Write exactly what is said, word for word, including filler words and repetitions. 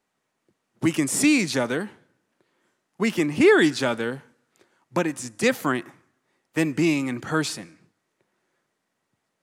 We can see each other. We can hear each other, but it's different than being in person.